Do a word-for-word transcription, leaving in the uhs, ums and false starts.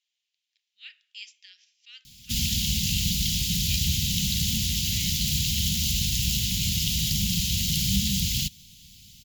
What is the